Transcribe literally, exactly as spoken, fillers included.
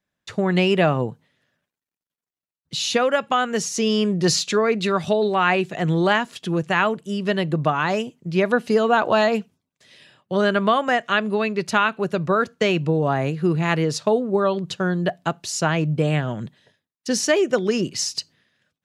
tornado showed up on the scene, destroyed your whole life, and left without even a goodbye? Do you ever feel that way? Well, in a moment, I'm going to talk with a birthday boy who had his whole world turned upside down, to say the least.